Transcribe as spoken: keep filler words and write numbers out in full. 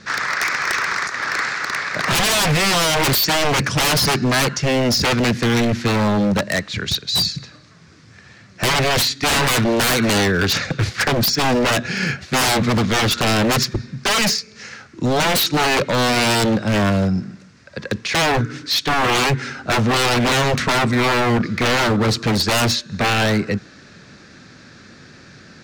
How many of you all have seen the classic nineteen seventy-three film, The Exorcist? How many of you still have nightmares from seeing that film for the first time? It's based loosely on um, a true story of where a young twelve-year-old girl was possessed by a